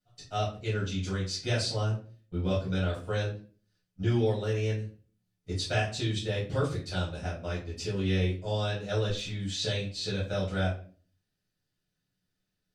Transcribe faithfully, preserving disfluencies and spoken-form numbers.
Up Energy Drinks guest line. We welcome in our friend, New Orleanian. It's Fat Tuesday. Perfect time to have Mike Detillier on. L S U Saints N F L draft.